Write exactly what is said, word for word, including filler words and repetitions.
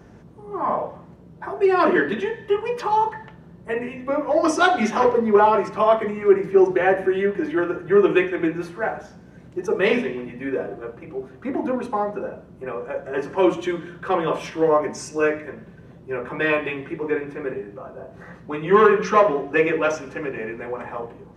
Oh, help me out here. Did you, did we talk? And he, but all of a sudden he's helping you out, he's talking to you, and he feels bad for you because you're the, you're the victim in distress. It's amazing when you do that. People, people do respond to that, you know, as opposed to coming off strong and slick and, you know, commanding. People get intimidated by that. When you're in trouble, they get less intimidated and they want to help you.